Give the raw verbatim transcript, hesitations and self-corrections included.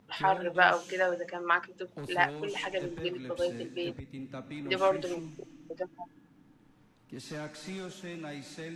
الحر بقى وكده، وإذا كان معاكي طفل O لأ، كل حاجة Θεός بتجيلِك λغاية επέβλεψε البيت، επί την ودي ταπείνωσή برضه من σου και σε αξίωσε να εισέλθεις